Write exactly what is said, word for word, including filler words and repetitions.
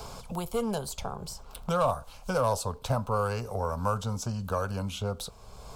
within those terms. There are. And there are also temporary or emergency guardianships.